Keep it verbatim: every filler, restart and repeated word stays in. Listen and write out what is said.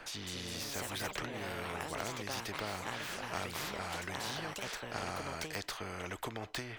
Si ça vous a plu, euh, voilà, n'hésitez pas à, à, à le dire, à être, le commenter,